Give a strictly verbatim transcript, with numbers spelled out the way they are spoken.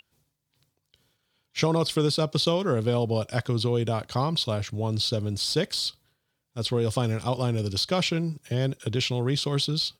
Show notes for this episode are available at echozoe.com slash 176. That's where you'll find an outline of the discussion and additional resources.